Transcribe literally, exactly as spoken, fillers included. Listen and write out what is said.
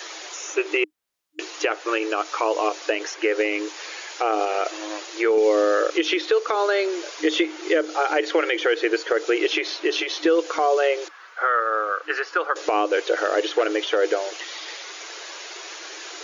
The, definitely not call off Thanksgiving. Uh, your is she still calling? Is she? Yeah, I just want to make sure I say this correctly. Is she? Is she still calling her? Is it still her father to her? I just want to make sure I don't.